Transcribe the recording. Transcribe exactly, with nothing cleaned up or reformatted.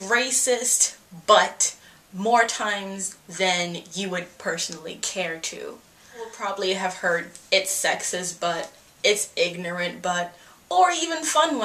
racist, but more times than you would personally care to. You'll probably have heard it's sexist, but it's ignorant, but, or even fun